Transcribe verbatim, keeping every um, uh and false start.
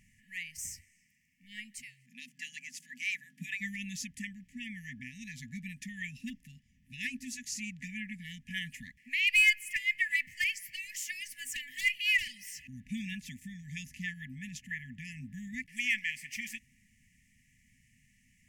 race. Mine too. Enough delegates forgave her, putting her on the September primary ballot as a gubernatorial hopeful, vying to succeed Governor Deval Patrick. Maybe it's time to replace those shoes with some high heels. Her opponents are former healthcare administrator Don Berwick. We in Massachusetts